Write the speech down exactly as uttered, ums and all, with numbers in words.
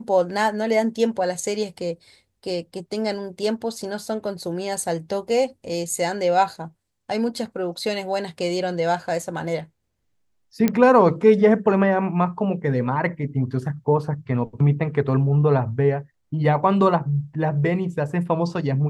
na- no le dan tiempo a las series que, que, que tengan un tiempo, si no son consumidas al toque, eh, se dan de baja. Hay muchas producciones buenas que dieron de baja de esa manera. Sí, claro, es que ya es el problema ya más como que de marketing, todas esas cosas que no permiten que todo el mundo las vea. Y ya cuando las, las ven y se hacen famosos ya es muy